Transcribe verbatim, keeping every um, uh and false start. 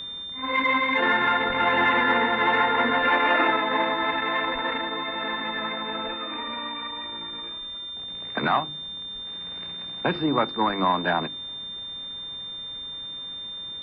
And now, let's see what's going on down at